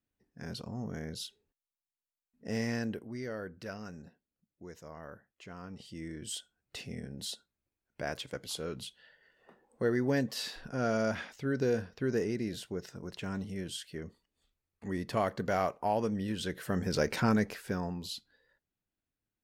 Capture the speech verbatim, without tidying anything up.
as always. And we are done with our John Hughes Tunes batch of episodes, where we went uh, through the through the eighties with with John Hughes. Q. We talked about all the music from his iconic films,